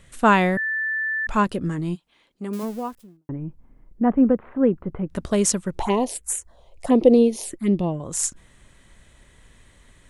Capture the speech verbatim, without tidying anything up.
Fire. Pocket money. No more walking money. Nothing but sleep to take the place of repasts, companies, and balls.